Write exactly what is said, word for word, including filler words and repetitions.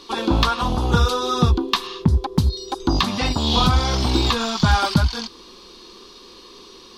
Run on up. We ain't worried about nothing.